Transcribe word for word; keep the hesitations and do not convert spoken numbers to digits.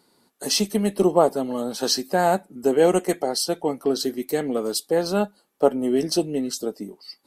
Així que m'he trobat amb la necessitat de veure què passa quan classifiquem la despesa per nivells administratius.